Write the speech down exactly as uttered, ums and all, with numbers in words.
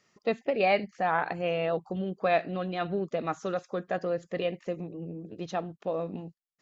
tua esperienza, eh, o comunque non ne ha avute, ma solo ascoltato esperienze, mm, diciamo, un po',